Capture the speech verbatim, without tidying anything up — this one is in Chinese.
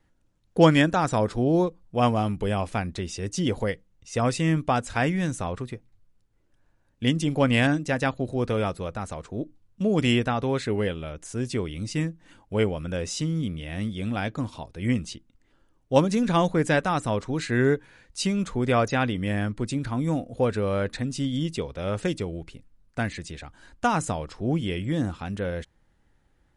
过年大扫除，万万不要犯这些忌讳，小心把财运扫出去。临近过年，家家户户都要做大扫除，目的大多是为了辞旧迎新，为我们的新一年迎来更好的运气。我们经常会在大扫除时清除掉家里面不经常用或者陈积已久的废旧物品，但实际上大扫除也蕴含着